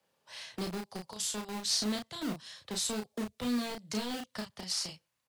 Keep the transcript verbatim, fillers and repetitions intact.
nebo kokosovou smetanu. To jsou úplné delikatesy.